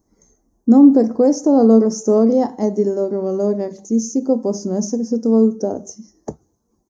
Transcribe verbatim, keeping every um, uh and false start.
Non per questo la loro storia ed il loro valore artistico possono essere sottovalutati.